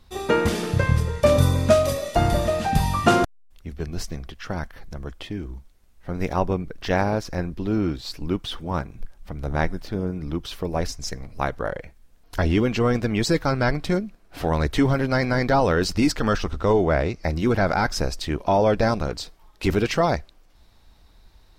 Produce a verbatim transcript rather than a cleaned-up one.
You've been listening to track number two from the album Jazz and Blues Loops one from the Magnatune Loops for Licensing library. Are you enjoying the music on Magnatune? For only two hundred ninety-nine dollars, these commercials could go away and you would have access to all our downloads. Give it a try.